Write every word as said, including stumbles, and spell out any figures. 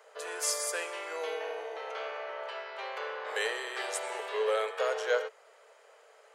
Senhor, mesmo planta de